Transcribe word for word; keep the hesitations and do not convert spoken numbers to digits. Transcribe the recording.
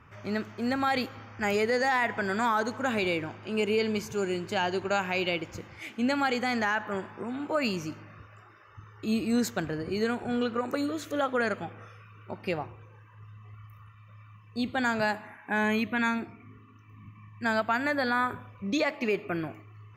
இந்த இந்த மாதிரி நான் எதை எதை ஆட் பண்ணனோ அது கூட ஹைட் ஆகிடும். இங்கே ரியல்மி ஸ்டோர் இருந்துச்சு, அது கூட ஹைட் ஆகிடுச்சு. இந்த மாதிரி தான் இந்த ஆப் ரொம்ப ஈஸி யூஸ் பண்ணுறது. இது உங்களுக்கு ரொம்ப யூஸ்ஃபுல்லாக கூட இருக்கும். ஓகேவா? இப்போ நாங்கள் இப்போ நாங்கள் நாங்கள் பண்ணதெல்லாம் டீஆக்டிவேட் பண்ணோம்.